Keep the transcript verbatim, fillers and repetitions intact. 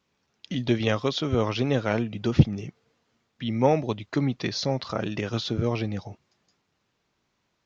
Il devient receveur général du Dauphiné, puis membre du comité central des receveurs généraux.